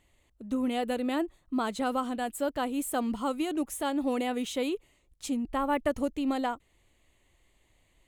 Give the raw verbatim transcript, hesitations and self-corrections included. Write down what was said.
धुण्यादरम्यान माझ्या वाहनाचं काही संभाव्य नुकसान होण्याविषयी चिंता वाटत होती मला.